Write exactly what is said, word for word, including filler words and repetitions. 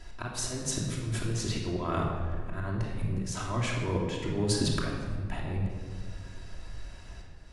Absent from felicity a while, and in this harsh world draws his breath in pain.